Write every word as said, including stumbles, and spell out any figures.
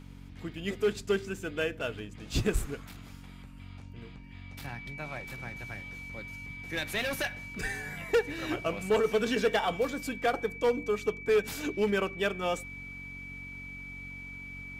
Хоть у них точ точность одна и та же, если честно. Так, ну давай, давай, давай. Вот. Ты нацелился? А может, подожди, Жека, а может суть карты в том, то, чтобы ты умер от нервного...